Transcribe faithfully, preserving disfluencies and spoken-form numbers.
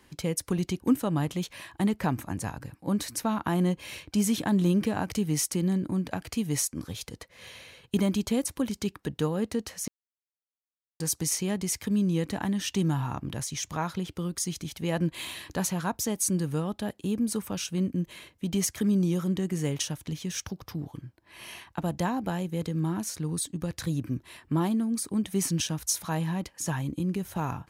Politik unvermeidlich eine Kampfansage. Und zwar eine, die sich an linke Aktivistinnen und Aktivisten richtet. Identitätspolitik bedeutet, dass bisher Diskriminierte eine Stimme haben, dass sie sprachlich berücksichtigt werden, dass herabsetzende Wörter ebenso verschwinden wie diskriminierende gesellschaftliche Strukturen. Aber dabei werde maßlos übertrieben. Meinungs- und Wissenschaftsfreiheit seien in Gefahr.